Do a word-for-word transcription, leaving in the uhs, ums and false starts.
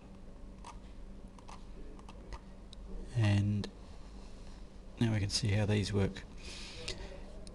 And now we can see how these work.